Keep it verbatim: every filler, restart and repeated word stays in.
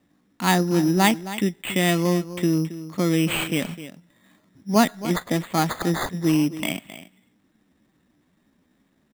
I would like to travel to Croatia. What is the fastest way there?